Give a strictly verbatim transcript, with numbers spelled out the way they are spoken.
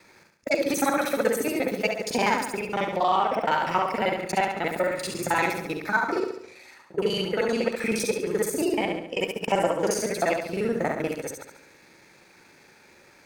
Thank you so much for listening. If you get the chance, read my blog about how can I protect my furniture designs to be copied. We really appreciate you listening, and it's because of listeners like you that make this